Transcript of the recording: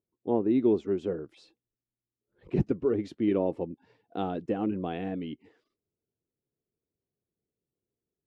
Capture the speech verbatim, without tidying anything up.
Well, the Eagles reserves. Get the brake speed off them uh, down in Miami.